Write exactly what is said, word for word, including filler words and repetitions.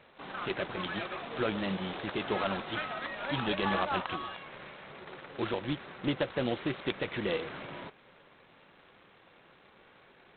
Cet après-midi, Floyd Landis était au ralenti. Il ne gagnera pas le tour. Aujourd'hui, l'étape s'annonçait spectaculaire.